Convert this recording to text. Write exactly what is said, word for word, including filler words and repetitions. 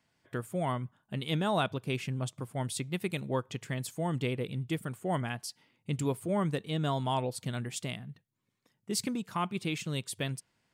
form, an M L application must perform significant work to transform data in different formats into a form that M L models can understand. This can be computationally expensive